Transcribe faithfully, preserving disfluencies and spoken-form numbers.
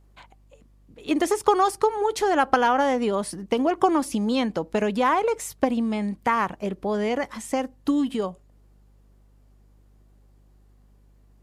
Entonces conozco mucho de la palabra de Dios, tengo el conocimiento, pero ya el experimentar, el poder hacer tuyo